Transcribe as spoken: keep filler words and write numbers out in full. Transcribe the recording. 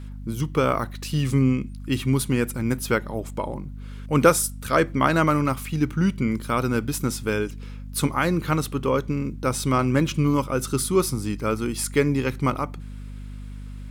super aktiven, ich muss mir jetzt ein Netzwerk aufbauen. Und das treibt meiner Meinung nach viele Blüten, gerade in der Businesswelt. Zum einen kann es bedeuten, dass man Menschen nur noch als Ressourcen sieht. Also ich scanne direkt mal ab,